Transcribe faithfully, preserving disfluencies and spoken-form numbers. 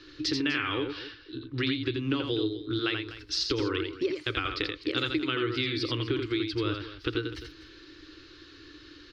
to now read the novel-length story yes. about it. Yes. And I think my reviews on Goodreads were for the